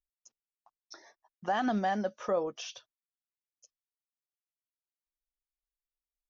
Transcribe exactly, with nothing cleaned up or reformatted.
Then a man approached.